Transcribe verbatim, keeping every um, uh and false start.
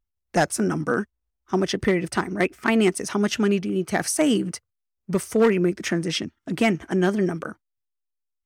That's a number. How much a period of time, right? Finances. How much money do you need to have saved before you make the transition? Again, another number.